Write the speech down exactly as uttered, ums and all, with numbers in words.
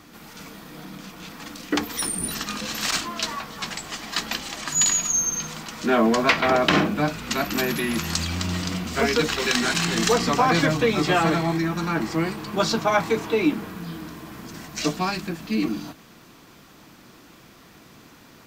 No, well, that, uh, that, that may be very what's difficult the, in that case. What's the five fifteen, Charlie? On the other line, sorry? What's the five fifteen? The five fifteen?